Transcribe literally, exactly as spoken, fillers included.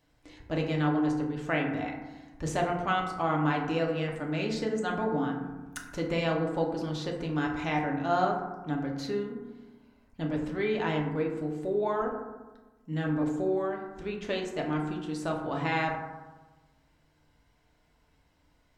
But again, I want us to reframe that. The seven prompts are my daily affirmations. Number one, today I will focus on shifting my pattern of. Number two, number three, I am grateful for. Number four, three traits that my future self will have.